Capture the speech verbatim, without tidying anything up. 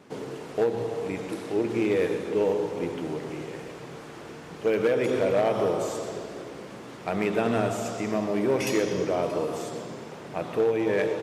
od liturgije do liturgije. To je velika radost, a mi danas imamo još jednu radost, a to je